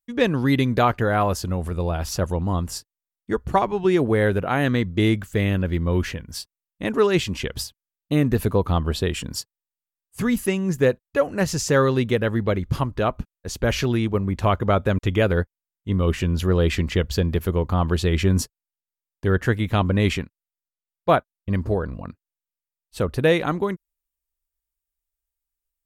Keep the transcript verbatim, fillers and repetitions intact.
you've been reading Doctor Allison over the last several months, you're probably aware that I am a big fan of emotions and relationships and difficult conversations. Three things that don't necessarily get everybody pumped up, especially when we talk about them together: emotions, relationships, and difficult conversations. They're a tricky combination, but an important one. So today I'm going